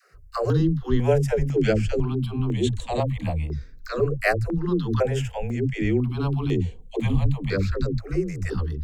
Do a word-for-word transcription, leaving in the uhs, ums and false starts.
আমার এই পরিবার চালিত ব্যবসাগুলোর জন্য বেশ খারাপই লাগে, কারণ এতগুলো দোকানের সঙ্গে পেরে উঠবে না বলে ওদের হয়তো ব্যবসাটা তুলেই দিতে হবে।